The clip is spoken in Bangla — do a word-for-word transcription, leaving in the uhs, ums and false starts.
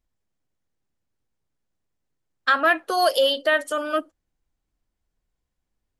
আমার তো এইটার জন্য